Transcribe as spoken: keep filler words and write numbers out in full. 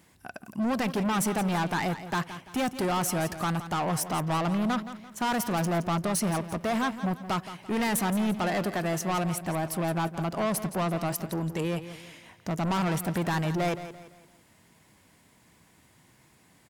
Muutenkin mä oon sitä mieltä, että tiettyjä asioita kannattaa ostaa valmiina. Saaristolaisleipä on tosi helppo tehdä, mutta yleensä on niin paljon etukäteisvalmistelua, että sulla ei välttämättä ole sitä puolitoista tuntia tota, mahdollista pitää niitä leipää